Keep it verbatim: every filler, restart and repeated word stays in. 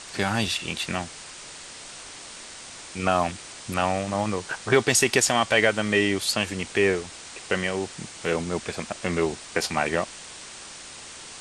Ai, gente, não. Não, não, não, não. Porque eu pensei que ia ser uma pegada meio San Junipero, que pra mim é o, é o meu, person... é o meu personagem, ó.